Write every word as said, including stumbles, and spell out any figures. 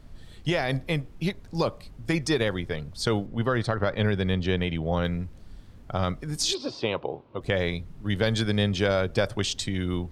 Yeah, and, and he, look, they did everything. So we've already talked about Enter the Ninja in eighty-one. Um, it's just a sample, okay? Revenge of the Ninja, Death Wish two,